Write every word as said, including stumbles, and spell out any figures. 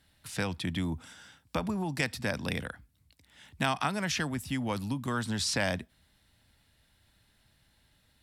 failed to do. But we will get to that later. Now, I'm going to share with you what Lou Gerstner said